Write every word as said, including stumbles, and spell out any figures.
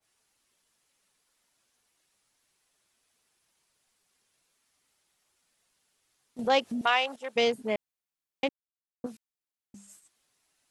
Like mind your business.